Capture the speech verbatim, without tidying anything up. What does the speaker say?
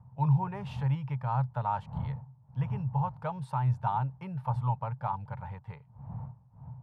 انہوں نے شریک کار تلاش کیے، لیکن بہت کم سائنسدان ان فصلوں پر کام کر رہے تھے۔